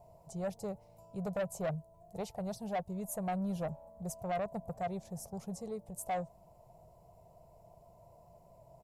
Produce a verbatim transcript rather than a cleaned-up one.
надежде и доброте. Речь, конечно же, о певице Маниже, бесповоротно покорившей слушателей, представив